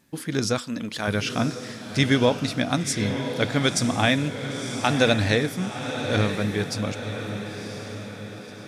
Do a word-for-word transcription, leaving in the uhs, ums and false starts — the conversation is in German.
So viele Sachen im Kleiderschrank, die wir überhaupt nicht mehr anziehen. Da können wir zum einen anderen helfen, äh, wenn wir zum Beispiel